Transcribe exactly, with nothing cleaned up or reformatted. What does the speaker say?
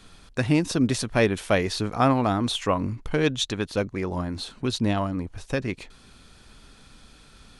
The handsome, dissipated face of Arnold Armstrong, purged of its ugly lines, was now only pathetic.